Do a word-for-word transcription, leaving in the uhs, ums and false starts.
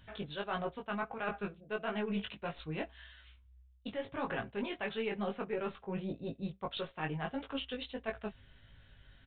takie drzewa, no co tam akurat do danej uliczki pasuje. I to jest program. To nie jest tak, że jedno sobie rozkuli i, i poprzestali na tym, tylko rzeczywiście tak to